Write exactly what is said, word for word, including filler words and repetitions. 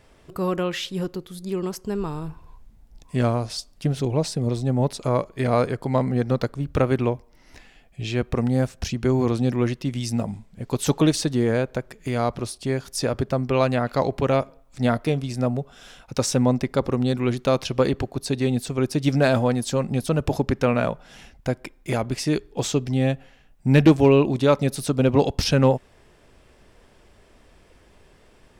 Koho dalšího to tu sdílnost nemá? Já s tím souhlasím hrozně moc a já jako mám jedno takové pravidlo, že pro mě je v příběhu hrozně důležitý význam. Jako cokoliv se děje, tak já prostě chci, aby tam byla nějaká opora v nějakém významu a ta semantika pro mě je důležitá třeba i pokud se děje něco velice divného, něco, něco nepochopitelného, tak já bych si osobně nedovolil udělat něco, co by nebylo opřeno